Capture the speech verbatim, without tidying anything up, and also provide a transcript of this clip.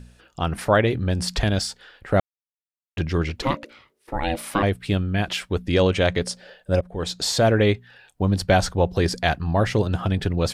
On Friday, men's tennis traveled to Georgia Tech for a five p.m. match with the Yellow Jackets. And then, of course, Saturday, women's basketball plays at Marshall in Huntington, West